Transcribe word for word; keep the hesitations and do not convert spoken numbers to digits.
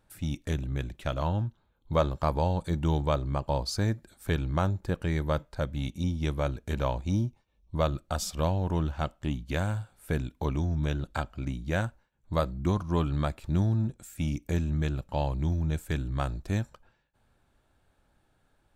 فی علم الکلام و القواعد و المقاصد فی المنطق و الطبیعی و الالهی و الاسرار الحقیه فی العلوم العقلیه و الدر المکنون فی علم القانون فی المنطق